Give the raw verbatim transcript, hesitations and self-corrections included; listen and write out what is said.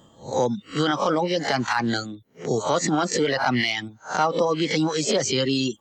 ผมอยู่นครหลวงเวียงจันทร์ฐานหนึ่งผู้ขอสงวนสื่อและตำแหน่งข่าวต่อวิทยุเอเชียเสรี